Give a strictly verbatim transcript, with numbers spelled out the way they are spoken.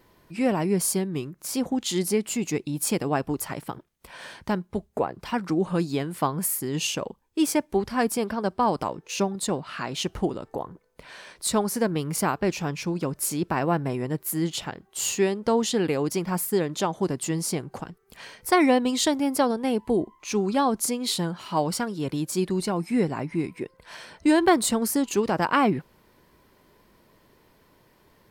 越来越鲜明，几乎直接拒绝一切的外部采访。但不管他如何严防死守，一些不太健康的报道终究还是曝了光。琼斯的名下被传出有几百万美元的资产，全都是流进他私人账户的捐献款。在人民圣殿教的内部，主要精神好像也离基督教越来越远。原本琼斯主打的爱与